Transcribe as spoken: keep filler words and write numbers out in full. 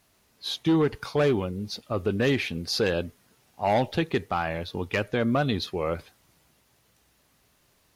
Stuart Klawans of The Nation said, "All ticket buyers will get their money's worth".